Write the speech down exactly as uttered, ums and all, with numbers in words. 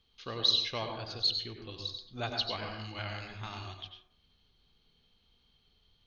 throws chalk at his pupils. That's why I'm wearing a helmet.